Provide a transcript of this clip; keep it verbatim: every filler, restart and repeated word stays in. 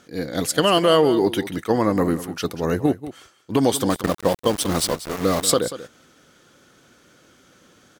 eh, älskar varandra och, och tycker mycket om varandra och vill fortsätta vara ihop. Och då måste man kunna prata om sådana här saker och lösa det.